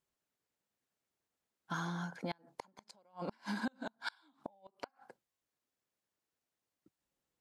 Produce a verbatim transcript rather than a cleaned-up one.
아 그냥 단타처럼 어 딱